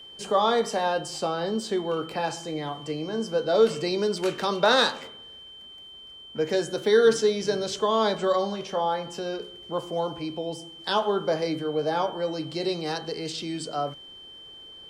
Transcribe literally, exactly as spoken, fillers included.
Scribes had sons who were casting out demons, but those demons would come back because the Pharisees and the scribes were only trying to reform people's outward behavior without really getting at the issues of